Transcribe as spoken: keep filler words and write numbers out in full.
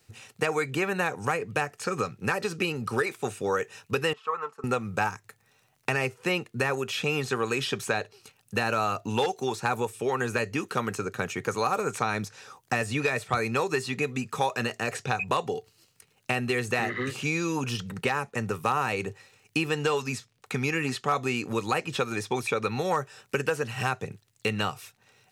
that we're giving that right back to them. Not just being grateful for it, but then showing them to them back. And I think that would change the relationships that that uh, locals have with foreigners that do come into the country. Because a lot of the times, as you guys probably know this, you can be caught in an expat bubble. And there's that mm-hmm. huge gap and divide, even though these communities probably would like each other, they spoke to each other more, but it doesn't happen enough.